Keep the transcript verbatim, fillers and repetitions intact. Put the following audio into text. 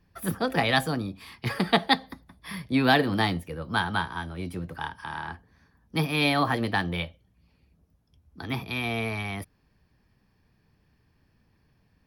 そんなことが偉そうに言うあれでもないんですけど、まあまあ、あの、YouTube とか、あね、えー、を始めたんで、まあね、えー、